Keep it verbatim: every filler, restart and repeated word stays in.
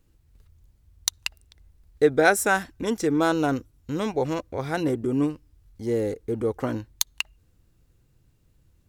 Ebiasa ne nkyɛmu anan no bɔ ho ɔha na aduonu yɛ eduokron.